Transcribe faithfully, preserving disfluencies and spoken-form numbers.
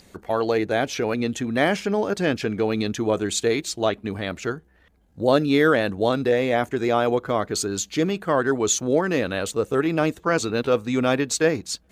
Parlay that showing into national attention going into other states like New Hampshire. One year and one day after the Iowa caucuses, Jimmy Carter was sworn in as the thirty-ninth President of the United States.